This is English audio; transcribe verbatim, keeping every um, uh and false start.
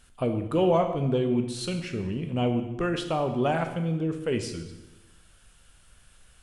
I would go up and they would censure me, and I would burst out laughing in their faces.